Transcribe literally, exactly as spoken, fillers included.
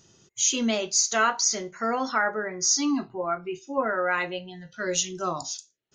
She made stops in Pearl Harbor and Singapore before arriving in the Persian Gulf.